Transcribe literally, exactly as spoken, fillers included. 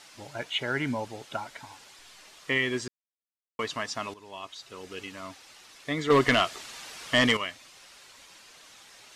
at charity mobile dot com. Hey, this is voice might sound a little off still, but you know, things are looking up. Anyway.